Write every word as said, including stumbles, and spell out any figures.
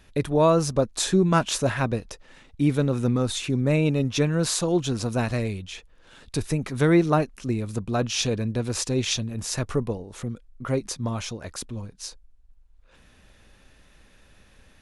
It was but too much the habit, even of the most humane and generous soldiers of that age, to think very lightly of the bloodshed and devastation inseparable from great martial exploits.